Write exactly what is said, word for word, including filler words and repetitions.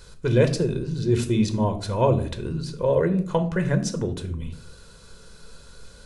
The letters, if these marks are letters, are incomprehensible to me.